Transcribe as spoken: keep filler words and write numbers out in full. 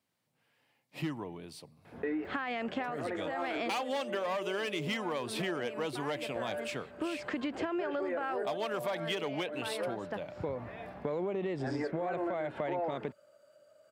Heroism. Hi, I'm Carol. I wonder, are there any heroes here at Resurrection Life Church? Bruce, could you tell me a little about... I wonder if I can get a witness toward that. Well, well what it is, is it's water firefighting competition.